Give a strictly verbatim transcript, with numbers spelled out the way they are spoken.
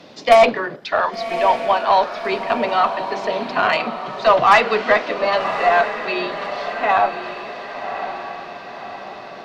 staggered terms. We don't want all three coming off at the same time. So I would recommend that we have